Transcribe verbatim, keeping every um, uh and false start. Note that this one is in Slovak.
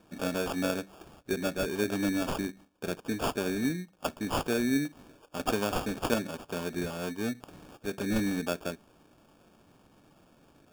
Vedemasi Ratinskari, Atiskari, Ataraskan at Tahadiaga, Retanini Batak.